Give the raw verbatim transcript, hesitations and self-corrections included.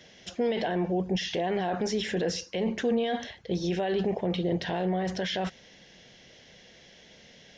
mit einem roten Stern haben sich für das Endturnier der jeweiligen Kontinentalmeisterschaft